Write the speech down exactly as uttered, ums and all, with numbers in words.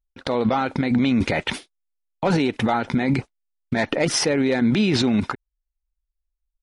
által vált meg minket. Azért vált meg, mert egyszerűen bízunk